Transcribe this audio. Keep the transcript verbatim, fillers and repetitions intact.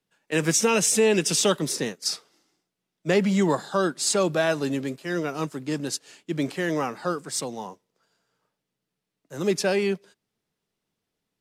And if it's not a sin, it's a circumstance. Maybe you were hurt so badly and you've been carrying around unforgiveness. You've been carrying around hurt for so long. And let me tell you,